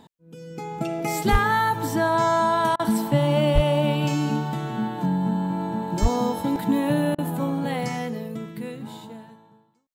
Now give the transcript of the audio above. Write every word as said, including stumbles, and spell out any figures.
Slaap zacht, vee. Nog een knuffel en een kusje.